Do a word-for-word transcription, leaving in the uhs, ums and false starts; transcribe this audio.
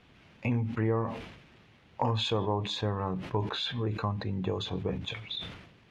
Imprior also wrote several books recounting Joe's adventures.